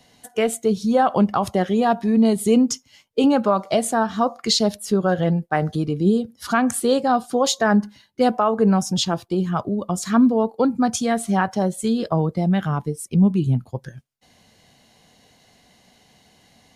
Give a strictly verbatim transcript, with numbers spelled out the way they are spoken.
Gäste hier und auf der Reha-Bühne sind Ingeborg Esser, Hauptgeschäftsführerin beim G D W, Frank Seeger, Vorstand der Baugenossenschaft D H U aus Hamburg und Matthias Herter, C E O der Meravis Immobiliengruppe.